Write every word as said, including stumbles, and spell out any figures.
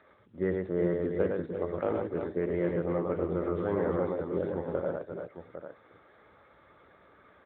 Действия и обязательства Франции в сфере ядерного разоружения носят местный характер.